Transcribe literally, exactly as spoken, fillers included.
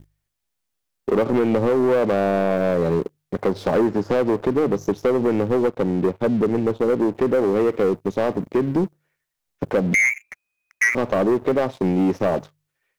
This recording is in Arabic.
ورغم ان هو ما يعني ما كانش عايز يساعده وكده، بس بسبب ان هو كان بيحب منة شلبي وكده، وهي كانت مساعدة جده، فكان ضغط عليه كده عشان يساعده.